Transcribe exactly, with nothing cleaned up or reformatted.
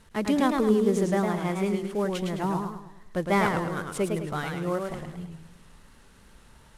I do not believe Isabella has any fortune at all, but that will not signify in your family.